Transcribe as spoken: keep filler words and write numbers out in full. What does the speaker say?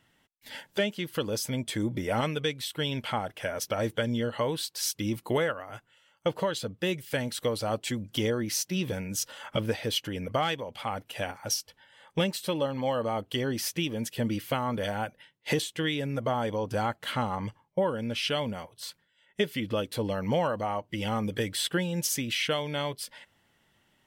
Thank you for listening to Beyond the Big Screen podcast. I've been your host, Steve Guerra. Of course, a big thanks goes out to Gary Stevens of the History in the Bible podcast. Links to learn more about Gary Stevens can be found at history in the bible dot com or in the show notes. If you'd like to learn more about Beyond the Big Screen, see show notes